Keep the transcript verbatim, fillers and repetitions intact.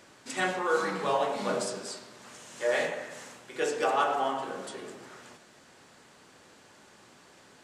temporary dwelling places. Okay? Because God wanted them to.